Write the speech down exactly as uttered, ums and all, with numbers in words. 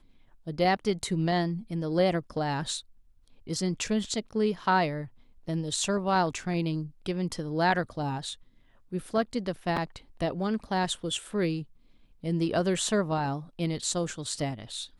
adapted to men in the latter class, is intrinsically higher than the servile training given to the latter class, reflected the fact that one class was free and the other servile in its social status.